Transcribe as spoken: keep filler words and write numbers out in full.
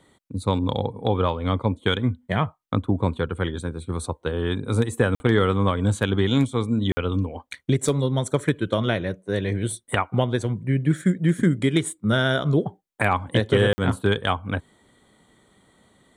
sånn overhaling av kantkjøring. Ja. Men to kantkjørte felger, så jeg skulle få satt det i, altså i stedet for å gjøre det den dagen jeg selger bilen, så gjør jeg det nå. Litt som når man skal flytte ut av en leilighet eller hus. Ja. Man liksom, du, du, du fuger listene nå. Ja, ikke mens du, ja, nett.